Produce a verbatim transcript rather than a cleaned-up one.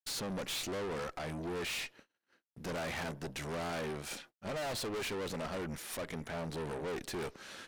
so much slower. I wish that I had the drive, and I also wish I wasn't a hundred fucking pounds overweight too.